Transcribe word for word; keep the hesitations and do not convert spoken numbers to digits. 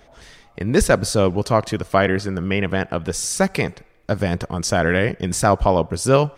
In this episode, we'll talk to the fighters in the main event of the second event on Saturday in Sao Paulo, Brazil.